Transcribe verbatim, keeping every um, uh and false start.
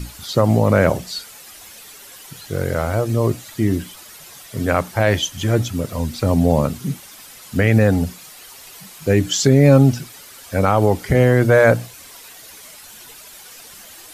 someone else. You say, I have no excuse when I pass judgment on someone, meaning they've sinned, and I will carry that